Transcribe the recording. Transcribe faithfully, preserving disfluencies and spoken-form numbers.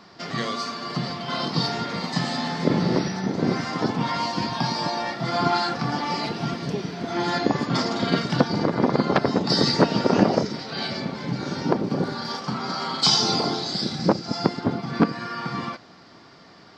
He goes.